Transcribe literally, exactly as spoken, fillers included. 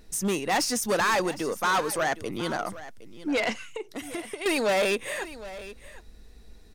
It's me. That's just what I would do if I was rapping, you know. Yeah. Anyway. Anyway.